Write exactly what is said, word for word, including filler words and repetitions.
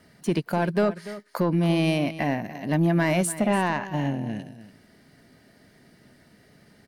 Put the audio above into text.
Ti ricordo come eh, la mia maestra eh,